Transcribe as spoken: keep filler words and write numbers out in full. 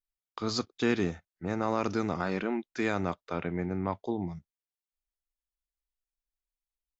Кызык жери, мен алардын айрым тыянактары менен макулмун.